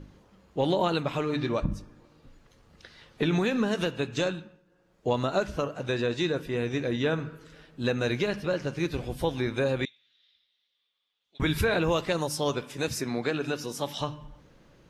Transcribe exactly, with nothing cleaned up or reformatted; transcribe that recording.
والله أعلم بحاله إيه دلوقتي. المهم هذا الدجال وما أكثر الدجاجيل في هذه الأيام، لما رجعت بقى لتثرية الحفاظ للذهبي، وبالفعل هو كان صادق في نفس المجلد نفس الصفحة،